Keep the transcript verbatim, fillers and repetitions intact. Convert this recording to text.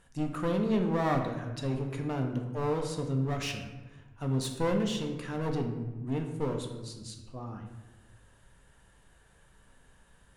The Ukrainian Rada had taken command of all southern Russia and was furnishing Canadian reinforcements and supply.